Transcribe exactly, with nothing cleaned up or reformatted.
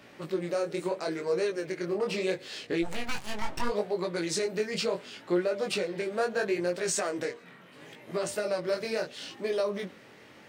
didattico alle moderne tecnologie e invita poco poco per i sente di ciò con la docente Maddalena Tressante. Basta la platea nell'auditorio